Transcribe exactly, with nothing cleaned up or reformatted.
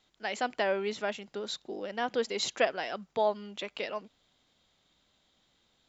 like some terrorist rush into a school and then afterwards they strap like a bomb jacket on